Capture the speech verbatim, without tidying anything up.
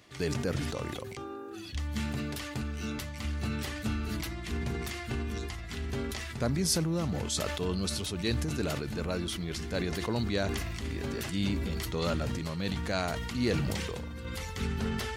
del territorio. También saludamos a todos nuestros oyentes de la Red de Radios Universitarias de Colombia y desde allí en toda Latinoamérica y el mundo.